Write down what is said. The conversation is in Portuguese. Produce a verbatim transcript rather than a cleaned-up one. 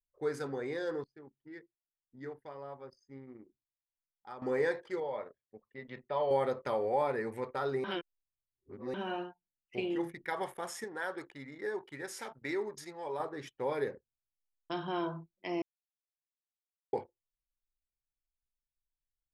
coisa amanhã, não sei o quê. E eu falava assim, amanhã que hora? Porque de tal hora a tal hora eu vou estar lendo. Eu não- Ah, Porque eu sim. ficava fascinado, eu queria, eu queria saber o desenrolar da história. Aham. É. Pô,